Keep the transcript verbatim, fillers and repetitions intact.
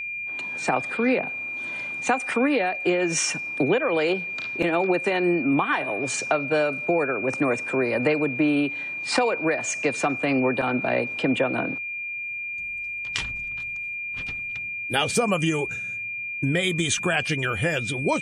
South Korea. South Korea is literally, you know, within miles of the border with North Korea. They would be so at risk if something were done by Kim Jong-un. Now, some of you may be scratching your heads. What